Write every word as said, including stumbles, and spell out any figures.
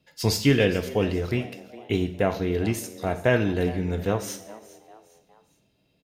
Son style est à la fois lyrique et hyper réaliste, rappelle l'univers